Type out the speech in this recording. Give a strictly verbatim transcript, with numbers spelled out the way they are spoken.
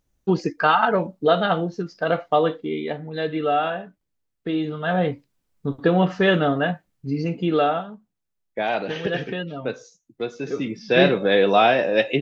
Rússia, cara, lá na Rússia os caras falam que as mulheres de lá é peso, né, velho? Não tem uma feia, não, né? Dizem que lá não Cara, tem mulher feia, pra, não. pra ser Eu sincero, vi. velho, lá é, é